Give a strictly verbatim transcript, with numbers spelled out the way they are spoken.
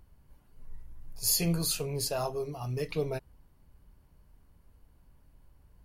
The singles from this album are "Megalomania",